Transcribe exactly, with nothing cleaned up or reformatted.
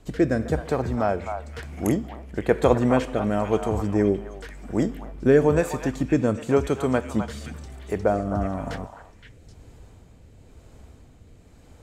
Équipé d'un capteur d'image? Oui. Le capteur d'image permet un retour vidéo? Oui. L'aéronef est équipé d'un pilote automatique? Eh ben...